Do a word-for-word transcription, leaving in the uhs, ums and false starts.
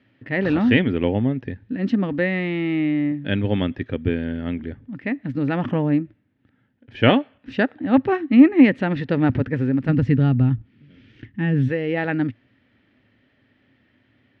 כאלה, לא? אחים, זה לא רומנטי. אין שם הרבה... אין רומנטיקה באנגליה. אוקיי, אז למה אנחנו לא רואים? אפשר? אפשר? אופה, הנה יצא משהו טוב מהפודקאסט הזה, מצאנו את הסדרה הבאה. אז יאללה, נמשיך.